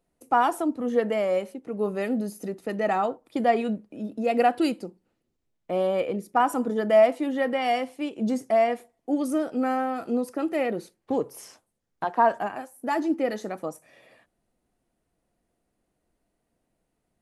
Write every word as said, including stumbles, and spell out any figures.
passam para o G D F, para o governo do Distrito Federal, que daí o, e, e é gratuito. É, eles passam para o G D F e o G D F diz, é, usa na, nos canteiros. Putz, a, a cidade inteira cheira a fossa.